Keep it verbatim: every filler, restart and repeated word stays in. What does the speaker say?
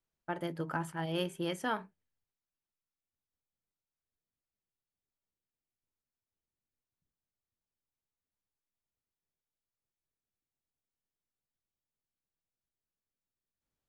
parte de tu casa es y eso.